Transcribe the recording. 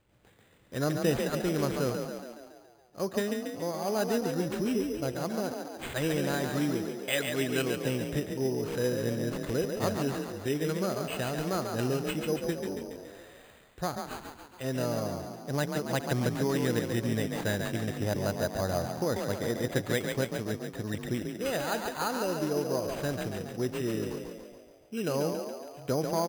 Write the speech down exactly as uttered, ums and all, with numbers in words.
And I'm thinking, I'm thinking to myself, okay, well, all I did was retweet it. Like, I'm not saying I agree with every little thing Pitbull says in this clip. I'm just bigging him up. I'm shouting him out. That little Chico Pitbull. Props. And, uh, and like the, like the majority of it didn't make sense, even if you had left that part out. Of course, like, it, it's a great clip to, re to retweet. Yeah, I, I love the overall sentiment, which is, you know, don't fall